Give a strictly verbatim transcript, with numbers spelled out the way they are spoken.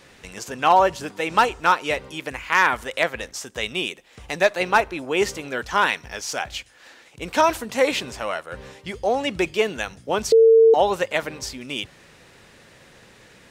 is the knowledge that they might not yet even have the evidence that they need, and that they might be wasting their time as such. In confrontations, however, you only begin them once you have all of the evidence you need.